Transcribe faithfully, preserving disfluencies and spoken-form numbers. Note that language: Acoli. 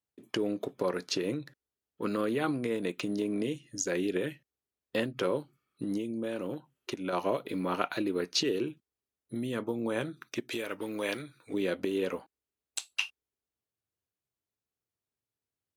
tung kupoto ceng onongo yam ngene ki nying ni Zaire, ento nying meno kiloko i mwaka alip acel mia abongwen ki pyera abongwen wi abiro.